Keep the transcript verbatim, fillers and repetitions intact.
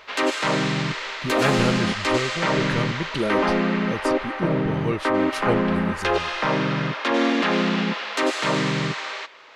Die einheimischen Völker bekamen Mitleid, als sie die unbeholfenen Fremdlinge sahen.